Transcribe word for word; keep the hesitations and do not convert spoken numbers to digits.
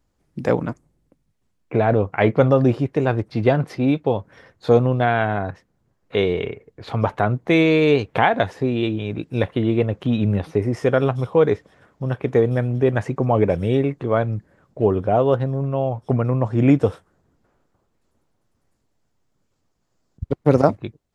de una. Claro, ahí cuando dijiste las de Chillán, sí, pues son unas, eh, son bastante caras, sí, las que lleguen aquí, y no sé si serán las mejores, unas que te venden así como a granel, que van colgados en unos, como en unos hilitos. Así ¿Verdad? que